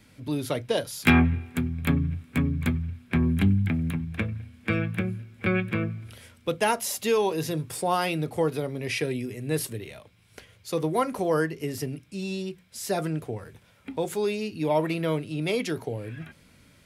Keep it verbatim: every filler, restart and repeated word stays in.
blues like this. But that still is implying the chords that I'm going to show you in this video. So the one chord is an E seven chord. Hopefully you already know an E major chord.